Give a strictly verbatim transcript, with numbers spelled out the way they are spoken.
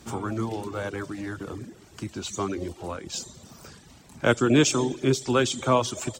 for renewal of that every year to keep this funding in place. After initial installation costs of